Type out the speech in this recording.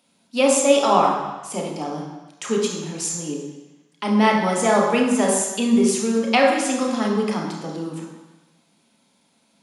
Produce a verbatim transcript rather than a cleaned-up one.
"Yes, they are," said Adela, twitching her sleeve. "And Mademoiselle brings us in this room every single time we come to the Louvre."